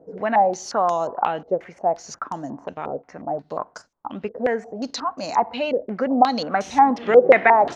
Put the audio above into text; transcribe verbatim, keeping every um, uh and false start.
when I saw uh, Jeffrey Sachs's comments about my book, um, because he taught me. I paid good money. My parents broke their backs